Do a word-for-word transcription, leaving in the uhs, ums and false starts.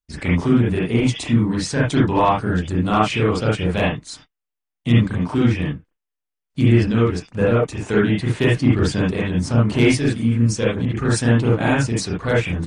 concluded that H two receptor blockers did not show such events. In conclusion, it is noticed that up to thirty to fifty percent and in some cases even seventy percent of acid suppressions